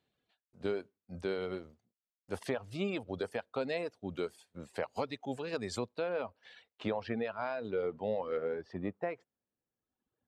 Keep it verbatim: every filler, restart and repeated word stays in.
de, de, de faire vivre ou de faire connaître ou de f- faire redécouvrir des auteurs qui, en général, euh, bon, euh, c'est des textes